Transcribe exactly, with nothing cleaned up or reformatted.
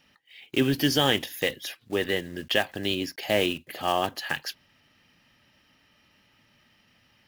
It was designed to fit within the Japanese kei car tax.